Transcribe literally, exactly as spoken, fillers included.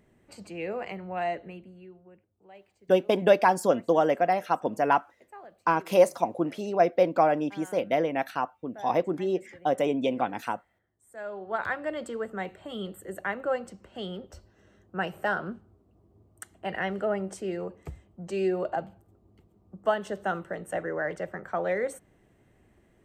to do and what maybe you would like to โดยเป็นโดยการส่วนตัวเลยก็ได้ครับผมจะรับอ่าเคสของคุณพี่ไว้เป็นกรณีพิเศษได้เลยนะครับคุณขอให้คุณพี่เอ่อใจเย็นๆก่อนนะครับ So what I'm going to do with my paints is I'm going to paint my thumb and I'm going to do a bunch of thumbprints everywhere, different colors.